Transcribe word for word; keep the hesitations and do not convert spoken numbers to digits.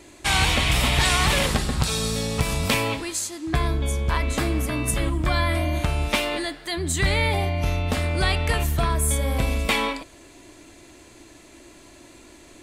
We should melt our dreams into one, let them drip like a faucet.